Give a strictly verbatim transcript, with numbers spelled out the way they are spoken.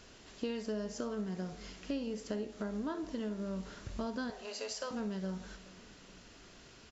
Here's a silver medal. Hey, you studied for a month in a row. Well done. Here's your silver medal.